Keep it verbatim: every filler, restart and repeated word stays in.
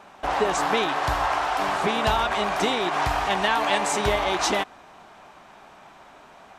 This meet, phenom indeed, and now N C double A champ.